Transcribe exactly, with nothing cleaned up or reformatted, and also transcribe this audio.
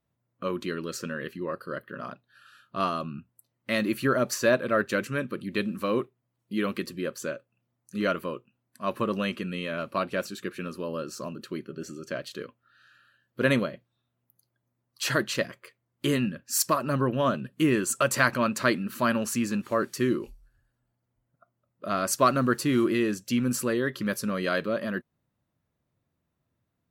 oh dear listener, if you are correct or not. Um, and if you're upset at our judgment, but you didn't vote, you don't get to be upset. You got to vote. I'll put a link in the uh, podcast description as well as on the tweet that this is attached to. But anyway, chart check. In spot number one is Attack on Titan Final Season Part two. Uh, spot number two is Demon Slayer Kimetsu no Yaiba Enter-